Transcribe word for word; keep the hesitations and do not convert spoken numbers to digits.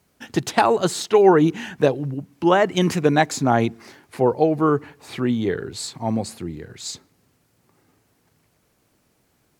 to tell a story that bled into the next night for over three years, almost three years.